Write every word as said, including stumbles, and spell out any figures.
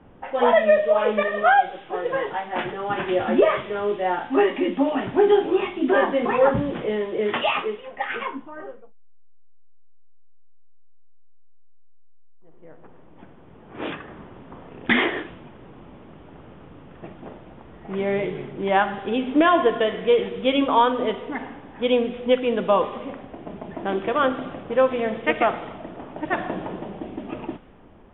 explaining why you need as a part of it. I have no idea. I yes. don't know that. What a good boy. Where are those nasty bugs? It's important and it's, yes, it's, you got it's part of the... Here. You're, yeah, he smells it, but get, get him on, it's, get him sniffing the boat. Um, come on, get over here, pick up. Pick up.